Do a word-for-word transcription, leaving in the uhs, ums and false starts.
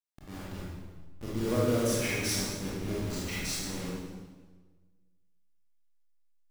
devatenáct set šedesát pět